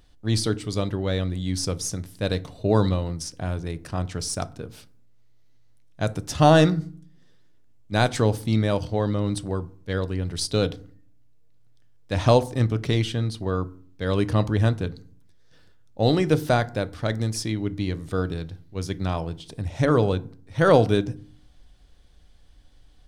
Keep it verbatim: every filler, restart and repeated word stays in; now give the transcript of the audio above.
research was underway on the use of synthetic hormones as a contraceptive. At the time, natural female hormones were barely understood. The health implications were barely comprehended. Only the fact that pregnancy would be averted was acknowledged and heralded, heralded